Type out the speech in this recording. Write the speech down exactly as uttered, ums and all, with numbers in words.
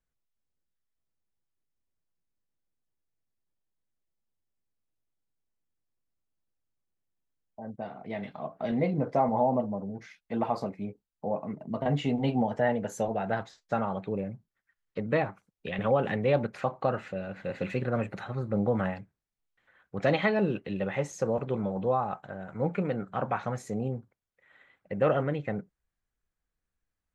انت يعني آه، النجم بتاع عمر مرموش ايه اللي حصل فيه؟ هو م- ما كانش النجم وقتها يعني، بس هو بعدها بسنه على طول يعني اتباع. يعني هو الانديه بتفكر في في, في الفكر ده، مش بتحتفظ بنجومها يعني. وتاني حاجه اللي بحس برضو الموضوع آه، ممكن من اربع خمس سنين الدوري الالماني كان